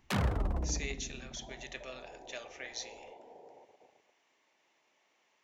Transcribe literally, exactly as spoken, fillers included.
Sage loves vegetable jalfrezi.